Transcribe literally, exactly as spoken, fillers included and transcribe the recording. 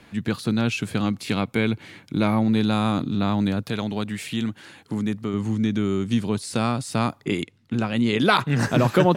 du personnage, se faire un petit rappel. Là, on est là, là, on est à tel endroit du film. Vous venez de, vous venez de vivre ça, ça, et l'araignée est là. Alors, comment